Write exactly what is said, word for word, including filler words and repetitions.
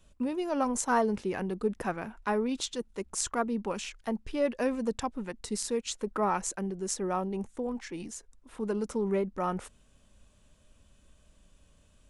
Moving along silently under good cover, I reached a thick, scrubby bush and peered over the top of it to search the grass under the surrounding thorn trees for the little red-brown.